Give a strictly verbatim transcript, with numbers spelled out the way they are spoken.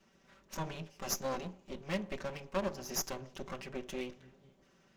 For me, personally, it meant becoming part of the system to contribute to it.